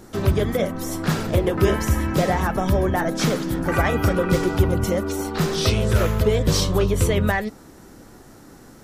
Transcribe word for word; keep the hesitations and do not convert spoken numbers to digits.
With your lips and the whips, better have a whole lot of chips, cause I ain't for no nigga giving tips. She's a bitch when you say my